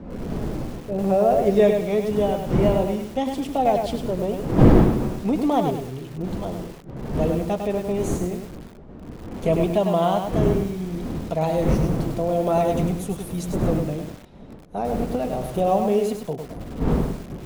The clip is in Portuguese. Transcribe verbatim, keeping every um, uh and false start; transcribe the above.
Uhum, Ilha Grande, Ilha Bela ali, pertinho de Paraty também. Muito maneiro, muito maneiro. Vale muito a pena conhecer. Que é muita mata e praia junto, então é uma área de muito surfista também. Ah, é muito legal. Fiquei lá um mês e pouco.